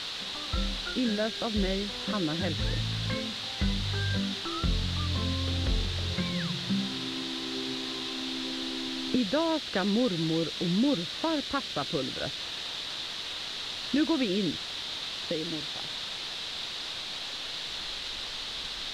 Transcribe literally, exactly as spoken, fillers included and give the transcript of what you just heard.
Inläst av mig, Hanna Hellqvist. Idag ska mormor och morfar passa pulvret. Nu går vi in, säger morfar.